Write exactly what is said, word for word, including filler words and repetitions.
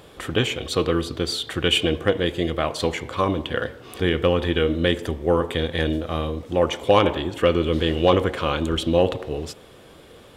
tradition. So there's this tradition in printmaking about social commentary, the ability to make the work in, in uh, large quantities rather than being one of a kind. There's multiples.